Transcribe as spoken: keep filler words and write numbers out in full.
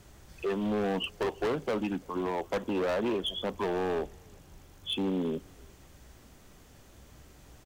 hemos propuesto al directorio partidario y eso se aprobó sin